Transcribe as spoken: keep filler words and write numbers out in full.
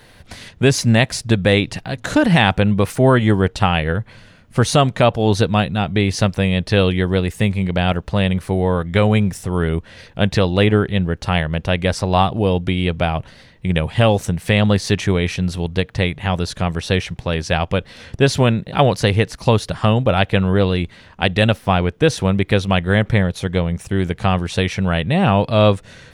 This next debate could happen before you retire. For some couples, it might not be something until you're really thinking about or planning for or going through until later in retirement. I guess a lot will be about, you know, health and family situations will dictate how this conversation plays out. But this one, I won't say hits close to home, but I can really identify with this one because my grandparents are going through the conversation right now of